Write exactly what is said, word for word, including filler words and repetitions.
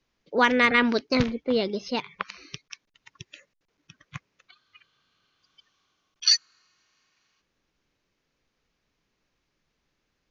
warna rambutnya gitu ya guys ya.